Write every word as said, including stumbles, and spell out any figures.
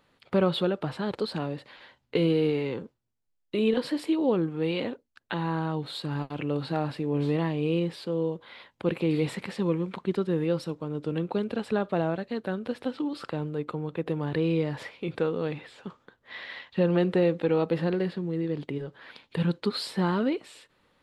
pero suele pasar, tú sabes. Eh, y no sé si volver a usarlo, o sea, si volver a eso, porque hay veces que se vuelve un poquito tedioso cuando tú no encuentras la palabra que tanto estás buscando y como que te mareas y todo eso. Realmente, pero a pesar de eso, muy divertido. Pero tú sabes.